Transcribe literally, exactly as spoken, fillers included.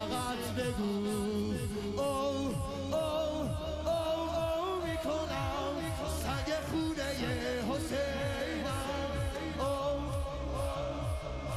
فقط بگو او او او او میکنم سگ خونه حسین